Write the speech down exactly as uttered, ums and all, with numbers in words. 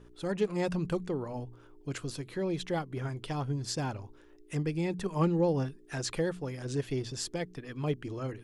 Sergeant Latham took the roll, which was securely strapped behind Calhoun's saddle, and began to unroll it as carefully as if he suspected it might be loaded.